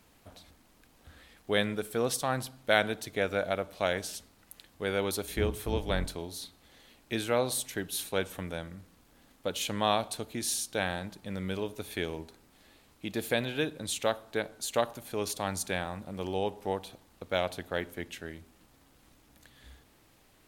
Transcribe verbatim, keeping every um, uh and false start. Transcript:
When the Philistines banded together at a place where there was a field full of lentils, Israel's troops fled from them, but Shammah took his stand in the middle of the field. He defended it and struck, da- struck the Philistines down, and the Lord brought about a great victory.